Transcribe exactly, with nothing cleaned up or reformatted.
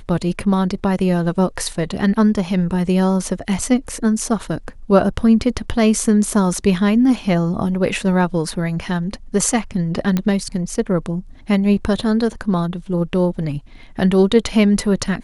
body commanded by the Earl of Oxford and under him by the Earls of Essex and Suffolk, were appointed to place themselves behind the hill on which the rebels were encamped. The second, and most considerable, Henry put under the command of Lord Daubeney, and ordered him to attack